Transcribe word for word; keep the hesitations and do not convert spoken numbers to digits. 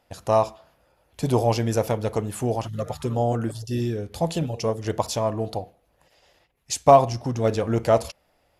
retard. Tu sais, de ranger mes affaires bien comme il faut, ranger mon appartement, le vider euh, tranquillement, tu vois, vu que je vais partir longtemps. Et je pars du coup, on va dire le quatre.